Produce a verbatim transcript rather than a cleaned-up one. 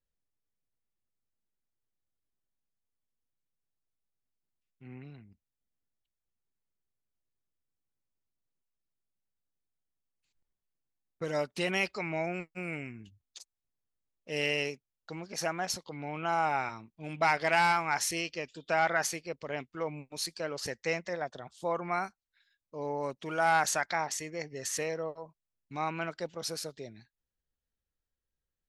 Mm, pero tiene como un, eh, ¿cómo que se llama eso? Como una, un background así que tú te agarras así que, por ejemplo, música de los setenta y la transforma o tú la sacas así desde cero, más o menos qué proceso tiene.